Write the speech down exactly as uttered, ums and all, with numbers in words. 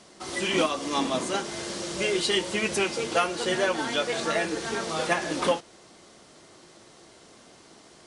sürüyor aydınlanması. Bir şey Twitter'dan şeyler bulacak işte en top